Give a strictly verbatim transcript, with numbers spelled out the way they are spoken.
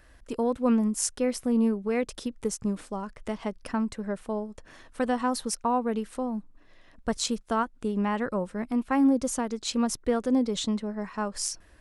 The old woman scarcely knew where to keep this new flock that had come to her fold, for the house was already full. But she thought the matter over and finally decided she must build an addition to her house.